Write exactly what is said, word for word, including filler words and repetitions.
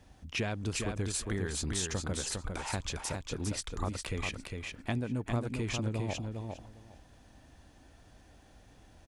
jabbed us with their spears and struck at us with hatchets at the least provocation, and at no provocation at all.